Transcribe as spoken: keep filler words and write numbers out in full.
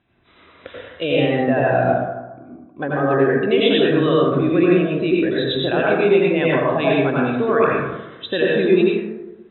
And uh, my mother initially was a little confused. What do you mean secrets? She said, I'll give you an example. I'll tell you a funny story. She said a few weeks